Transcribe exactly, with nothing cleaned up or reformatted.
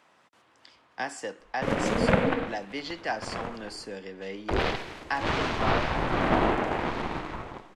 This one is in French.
À cette altitude, la végétation ne se réveille à peine vers la nuit.